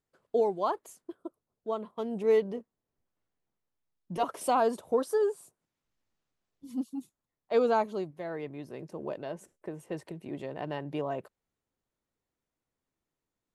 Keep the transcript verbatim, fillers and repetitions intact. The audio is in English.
Or what? one hundred duck-sized horses? It was actually very amusing to witness because his confusion and then be like,